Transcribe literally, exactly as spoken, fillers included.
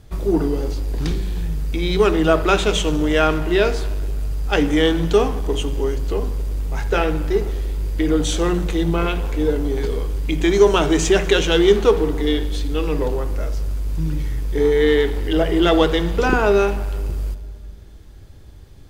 curvas. Y bueno, y las playas son muy amplias, hay viento, por supuesto, bastante, pero el sol quema que da miedo. Y te digo más, deseas que haya viento porque si no, no lo aguantás. Mm. Eh, el, el agua templada,